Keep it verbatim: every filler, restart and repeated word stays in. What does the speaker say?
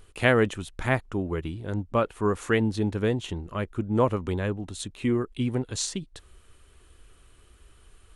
carriage was packed already, and but for a friend's intervention I could not have been able to secure even a seat.